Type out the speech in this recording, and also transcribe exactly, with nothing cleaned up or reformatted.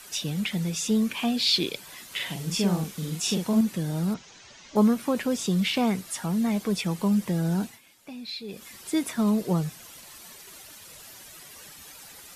虔诚的心开始，成就一切功德。我们付出行善，从来不求功德，但是自从我